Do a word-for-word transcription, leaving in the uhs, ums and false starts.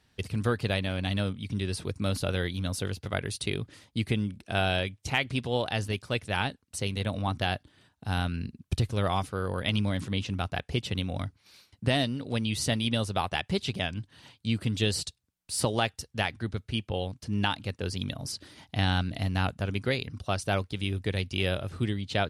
with ConvertKit, I know, and I know you can do this with most other email service providers too. You can uh, tag people as they click that, saying they don't want that um, particular offer or any more information about that pitch anymore. Then when you send emails about that pitch again, you can just select that group of people to not get those emails. Um, and that, that'll be great. And plus, that'll give you a good idea of who to reach out